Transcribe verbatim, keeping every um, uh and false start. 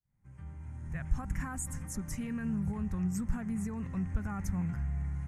Der Podcast zu Themen rund um Supervision und Beratung.